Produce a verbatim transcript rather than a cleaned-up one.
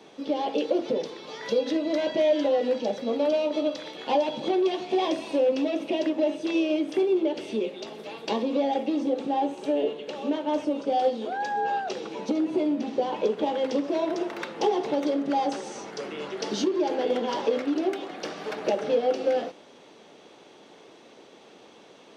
Et Otto. Donc je vous rappelle le classement dans l'ordre. À la première place, Mosca de Boissy et Céline Mercier. Arrivée à la deuxième place, Mara Socage, Jensen Buta et Karen Lecorne. À la troisième place, Julia Malera et Milo. Quatrième,